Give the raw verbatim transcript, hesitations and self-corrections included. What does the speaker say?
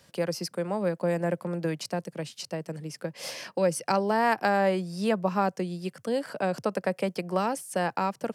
російською мовою, якою я не рекомендую читати, краще читайте англійською. Ось, але е, є багато її книг. Хто така Кеті Глас? Це автор